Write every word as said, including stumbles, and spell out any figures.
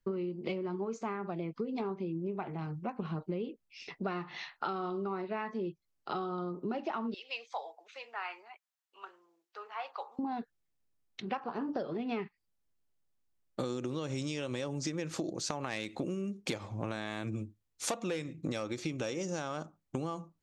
người đều là ngôi sao và đều cưới nhau thì như vậy là rất là hợp lý. Và ờ, ngoài ra thì ờ, mấy cái ông diễn viên phụ của phim này á, mình tôi thấy cũng ờ, rất là ấn tượng đấy nha. Ừ đúng rồi, hình như là mấy ông diễn viên phụ sau này cũng kiểu là phất lên nhờ cái phim đấy hay sao á, đúng không?